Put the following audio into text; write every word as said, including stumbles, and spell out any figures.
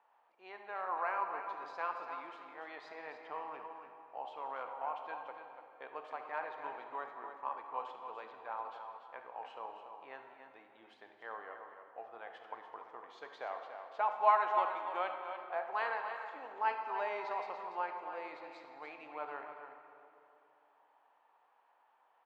in or around to the south of the Houston area, San Antonio, and also around Austin, but it looks like that is moving northward. Will probably cause some delays in Dallas and also in the Houston area over the next twenty-four to thirty-six hours. South Florida is looking good. Atlanta, a few light delays, also some light delays and some rainy weather